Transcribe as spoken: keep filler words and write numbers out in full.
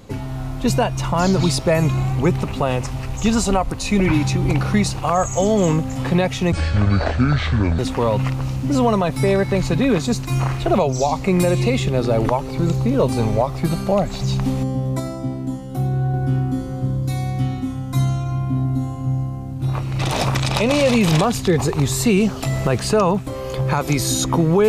Just that time that we spend with the plants gives us an opportunity to increase our own connection and communication in this world. This is one of my favorite things to do, is just sort of a walking meditation as I walk through the fields and walk through the forests. Any of these mustards that you see, like so, have these square